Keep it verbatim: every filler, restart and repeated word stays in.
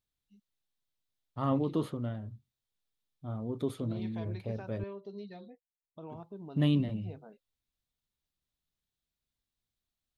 हाँ वो तो सुना है। हाँ वो तो सुना नहीं, ये ही है फैमिली के खैर साथ पहले। रहे हो तो नहीं जा पाए। और वहां पे नहीं मंदिर भी नहीं। है भाई।